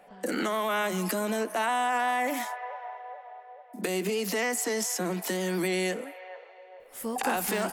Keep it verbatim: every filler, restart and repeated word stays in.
And no, I ain't gonna lie, baby, this is something real. I feel